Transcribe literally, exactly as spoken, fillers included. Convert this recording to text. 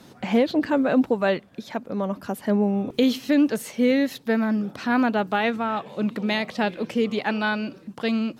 helfen kann bei Impro, weil ich habe immer noch krass Hemmungen. Ich finde, es hilft, wenn man ein paar Mal dabei war und gemerkt hat, okay, die anderen bringen